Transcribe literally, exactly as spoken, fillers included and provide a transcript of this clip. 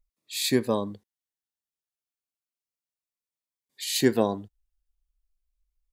Siobhan, Siobhan,